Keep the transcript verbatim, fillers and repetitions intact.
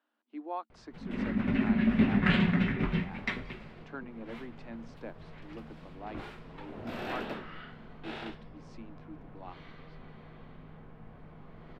He walked six or seven times back, turning at every ten steps to look at the light in the lady's apartment, which was to be seen through the blinds.